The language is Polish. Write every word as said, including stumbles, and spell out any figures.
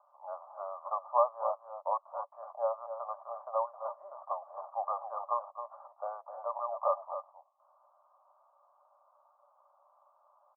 z Wrocławia od pieśniarzy przenosimy się na ulicę Wiejską, gdzie jest Łukasz Jankowski. Dzień dobry, Łukaszu.